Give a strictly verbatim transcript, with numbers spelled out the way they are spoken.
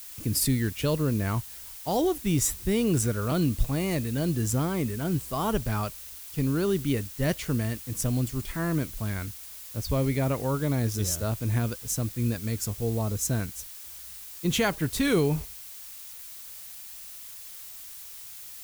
You can sue your children now. All of these things that are unplanned and undesigned and unthought about can really be a detriment in someone's retirement plan. That's why we got to organize this yeah. stuff and have something that makes a whole lot of sense. In chapter two,